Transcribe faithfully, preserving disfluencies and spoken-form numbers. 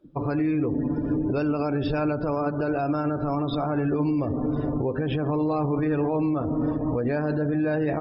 وخليله بلغ الرسالة وأدى الأمانة ونصح للأمة وكشف الله به الغمة وجاهد في الله